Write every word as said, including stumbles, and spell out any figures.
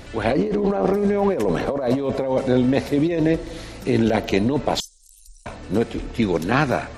Pues ayer hubo una reunión, y a lo mejor hay otra el mes que viene, en la que no pasó, no digo nada.